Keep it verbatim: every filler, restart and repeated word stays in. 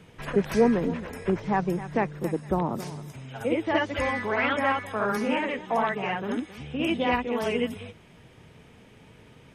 This woman is having sex with a dog. His testicles ground out firm. He had his orgasm. He ejaculated.